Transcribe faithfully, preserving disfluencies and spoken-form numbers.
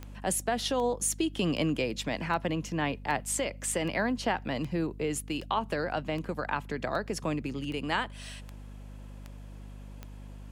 a special speaking engagement happening tonight at six. And Aaron Chapman, who is the author of Vancouver After Dark, is going to be leading that.